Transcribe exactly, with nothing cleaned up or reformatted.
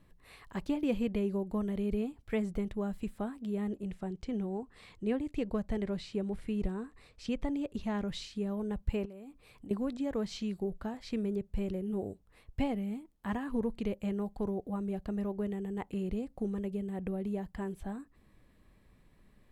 Akĩaria hĩndĩ ya igongona rĩrĩ, President wa FIFA Gianni Infantino nĩorĩtie ngwatanĩro cia mũbira ciĩtanie iharo ciao na Pele nĩguo njiarwa cigũka cimenye Pele nũ. Pele arahurũkire ena ũkũrũ wa mĩaka mĩrongo ĩnana na ĩrĩ kumanagia na ndwari ya cancer.